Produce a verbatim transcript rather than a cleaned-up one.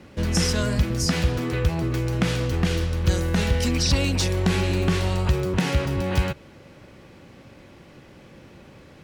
Sons, nothing can change you.